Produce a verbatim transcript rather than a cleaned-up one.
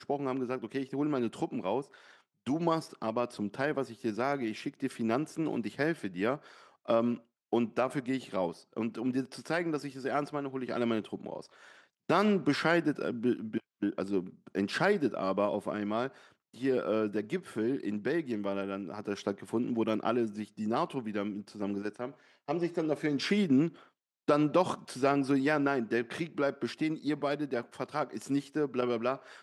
gesprochen, haben gesagt: „Okay, ich hole meine Truppen raus. Du machst aber zum Teil, was ich dir sage, ich schicke dir Finanzen und ich helfe dir, ähm, und dafür gehe ich raus. Und um dir zu zeigen, dass ich es ernst meine, hole ich alle meine Truppen raus.“ Dann bescheidet, äh, be, be, also entscheidet aber auf einmal hier äh, der Gipfel in Belgien, war er dann, hat er stattgefunden, wo dann alle sich die NATO wieder mit zusammengesetzt haben, haben sich dann dafür entschieden, dann doch zu sagen, so, ja, nein, der Krieg bleibt bestehen, ihr beide, der Vertrag ist nichte, bla bla bla.